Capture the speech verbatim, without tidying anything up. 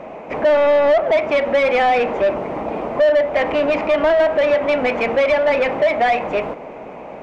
Комече беряйчик, коли такі ніжки мала, то я в німече беряла, як той зайчик.